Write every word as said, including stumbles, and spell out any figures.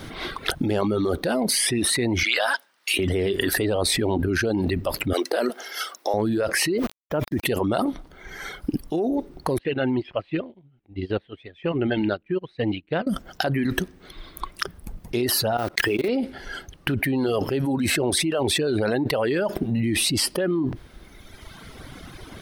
Mais en même temps, ces C N J A et les fédérations de jeunes départementales ont eu accès statutairement au conseil d'administration des associations de même nature syndicales adultes. Et ça a créé toute une révolution silencieuse à l'intérieur du système